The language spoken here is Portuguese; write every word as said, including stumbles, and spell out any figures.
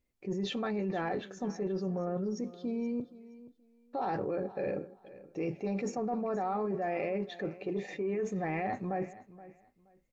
que existe uma realidade que são seres humanos e que, claro, é, é, tem, tem a questão da moral e da ética do que ele fez, né? Mas